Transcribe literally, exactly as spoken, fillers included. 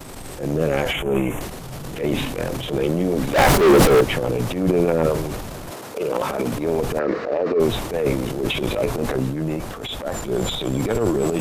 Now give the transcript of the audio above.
and then actually face them. So they knew exactly what they were trying to do to them, you know, how to deal with them, all those things, which is, I think, a unique perspective. So you get a really